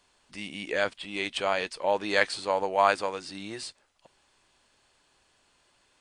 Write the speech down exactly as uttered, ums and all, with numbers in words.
D, E, F, G, H, I. It's all the X's, all the Y's, all the Z's.